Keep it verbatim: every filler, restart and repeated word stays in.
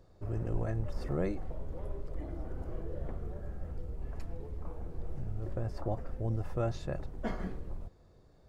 Window N three. And we both won the first set.